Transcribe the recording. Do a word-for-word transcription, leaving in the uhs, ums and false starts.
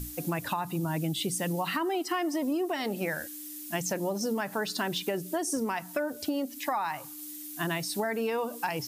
like my coffee mug. And she said, well, how many times have you been here? And I said, well, this is my first time. She goes, this is my thirteenth try. And I swear to you, I